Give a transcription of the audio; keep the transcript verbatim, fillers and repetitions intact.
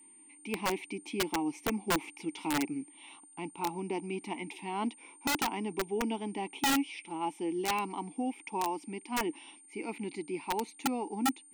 Die half, die Tiere aus dem Hof zu treiben. Ein paar hundert Meter entfernt hörte eine Bewohnerin der Kirchstraße Lärm am Hoftor aus Metall. Sie öffnete die Haustür und